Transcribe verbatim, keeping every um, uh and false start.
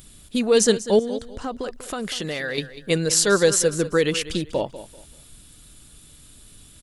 He was an old public functionary in the service of the British people.